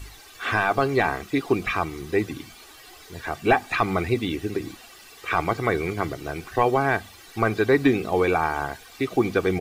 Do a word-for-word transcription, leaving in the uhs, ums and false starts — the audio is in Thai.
หาบางอย่างที่คุณทำได้ดีนะครับและทำมันให้ดีขึ้นไปอีกถามว่าทำไมถึงต้องทำแบบนั้นเพราะว่ามันจะได้ดึงเอาเวลาที่คุณจะไป